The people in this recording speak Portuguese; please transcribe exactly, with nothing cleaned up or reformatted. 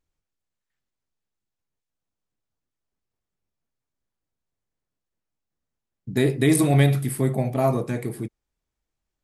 De- desde o momento que foi comprado até que eu fui.